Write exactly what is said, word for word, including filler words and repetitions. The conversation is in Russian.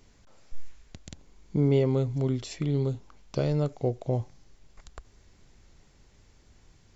мемы мультфильмы тайна коко